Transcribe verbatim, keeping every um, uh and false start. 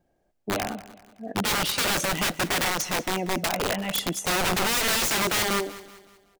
Yeah. Then she wasn't happy, but I was helping everybody, and I should say the reason then